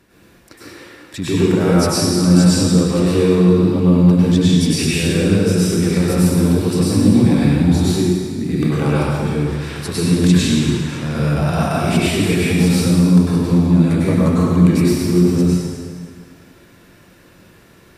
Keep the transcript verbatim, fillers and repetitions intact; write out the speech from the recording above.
Přijdu do práci, dnes jsem zaplatil, ono neřeší si vše, zase vychází z toho, to vlastně nemůže, nemůžu si vykládat, co se mi přišli. A ještě ke všemu jsem potom nějaké bankovní registru